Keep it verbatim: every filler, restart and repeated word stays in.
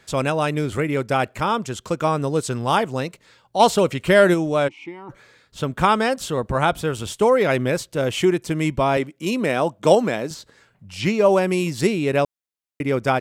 It's on L I News Radio dot com. Just click on the Listen Live link. Also, if you care to uh, share some comments or perhaps there's a story I missed, uh, shoot it to me by email, Gomez, G O M E Z, at L I News Radio dot com.